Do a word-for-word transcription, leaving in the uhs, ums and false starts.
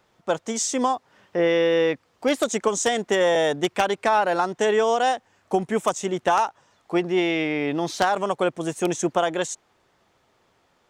apertissimo, e questo ci consente di caricare l'anteriore con più facilità, quindi non servono quelle posizioni super aggressive.